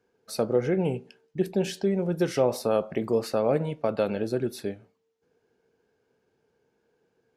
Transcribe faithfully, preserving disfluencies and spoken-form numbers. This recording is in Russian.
соображений Лихтенштейн воздержался при голосовании по данной резолюции.